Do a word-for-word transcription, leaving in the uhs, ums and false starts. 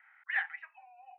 อยากได้ชมพู